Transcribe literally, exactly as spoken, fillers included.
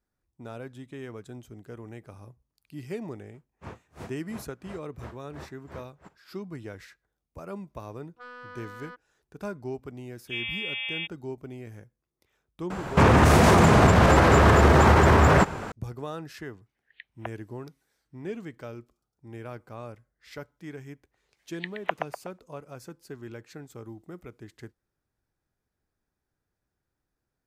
नारद जी के ये वचन सुनकर उन्हें कहा कि हे मुने, देवी सती और भगवान शिव का शुभ यश परम पावन, दिव्य तथा गोपनीय से भी अत्यंत गोपनीय है। तुम भगवान शिव निर्गुण, निर्विकल्प, निराकार, शक्ति रहित, चिन्मय तथा सत और असत से विलक्षण स्वरूप में प्रतिष्ठित